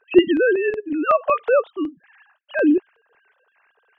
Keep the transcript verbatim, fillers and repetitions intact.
Sevgileri ne yaparsa yapsın. Kendisi